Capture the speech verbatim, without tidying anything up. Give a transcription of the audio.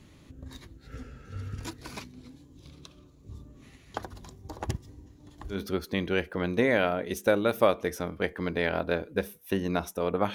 Utrustning du rekommenderar istället för att liksom rekommendera det, det finaste och det värsta.